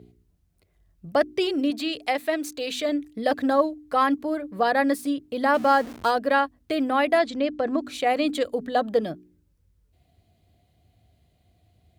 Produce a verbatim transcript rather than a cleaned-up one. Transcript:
बत्ती निजी F M station Lucknow, Kanpur, Varanasi, Allahabad, Agra ते नोएडा जनेह् प्रमुख शैह्‌रें च उपलब्ध न।